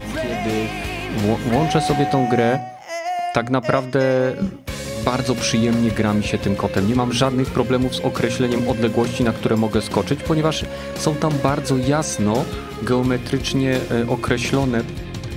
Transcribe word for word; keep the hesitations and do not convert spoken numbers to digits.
kiedy włączę sobie tą grę, tak naprawdę bardzo przyjemnie gra mi się tym kotem. Nie mam żadnych problemów z określeniem odległości, na które mogę skoczyć, ponieważ są tam bardzo jasno, geometrycznie określone